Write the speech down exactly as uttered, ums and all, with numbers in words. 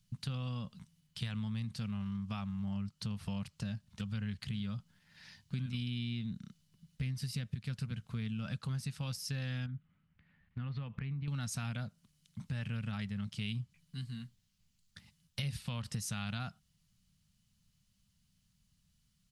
che al momento non va molto forte, ovvero il Crio, quindi Vero. penso sia più che altro per quello. È come se fosse, non lo so, prendi una Sara per Raiden, ok? Mm-hmm. È forte Sara,